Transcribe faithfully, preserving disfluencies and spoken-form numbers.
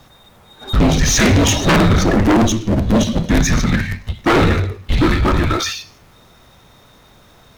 Los diseños fueron desarrollados por dos potencias del eje, Italia y la Alemania nazi.